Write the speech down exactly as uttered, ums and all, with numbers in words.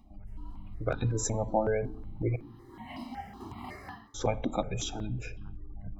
but as a Singaporean, we so I took up this challenge.